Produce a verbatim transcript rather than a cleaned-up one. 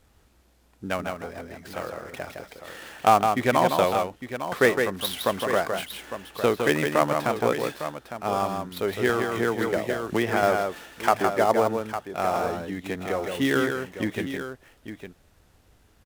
No, no, no, no, the sorry, Catholic. Um, um, you can, you can also you can also create from from scratch. scratch. From scratch. So, so creating from a template. From a template. Um, so here so here we go. Here we have copy of Goblin. Uh, you can go here. You can you can.